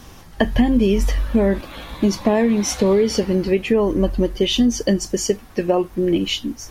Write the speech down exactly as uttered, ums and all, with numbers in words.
Attendees heard inspiring stories of individual mathematicians and specific developing nations.